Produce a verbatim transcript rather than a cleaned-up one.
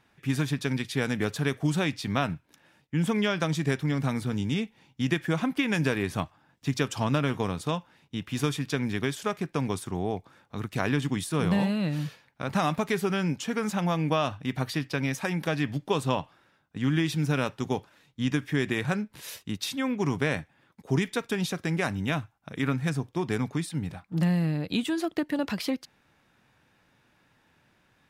비서실장직 제안에 몇 차례 고사했지만 윤석열 당시 대통령 당선인이 이 대표와 함께 있는 자리에서 직접 전화를 걸어서 이 비서실장직을 수락했던 것으로 그렇게 알려지고 있어요. 네. 당 안팎에서는 최근 상황과 이 박 실장의 사임까지 묶어서 윤리심사를 앞두고 이 대표에 대한 이 친윤그룹의 고립작전이 시작된 게 아니냐 이런 해석도 내놓고 있습니다. 네, 이준석 대표는 박 실장